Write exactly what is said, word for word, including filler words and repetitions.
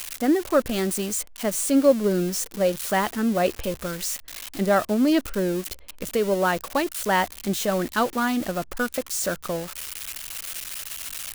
Then the poor pansies have single blooms laid flat on white papers, and are only approved if they will lie quite flat and show an outline of a perfect circle.